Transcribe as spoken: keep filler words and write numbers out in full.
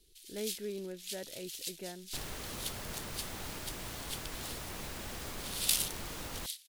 Lay green with Z eight again.